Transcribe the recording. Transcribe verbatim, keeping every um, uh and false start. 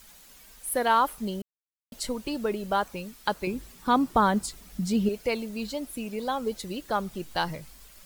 ਸਰਾਫ਼ ਨੇ ਛੋਟੀ ਬੜੀ ਬਾਤੇਂ ਅਤੇ ਹਮ ਪਾਂਚ ਜਿਹੇ ਟੈਲੀਵਿਜ਼ਨ ਸੀਰੀਅਲਾਂ ਵਿੱਚ ਵੀ ਕੰਮ ਕੀਤਾ ਹੈ।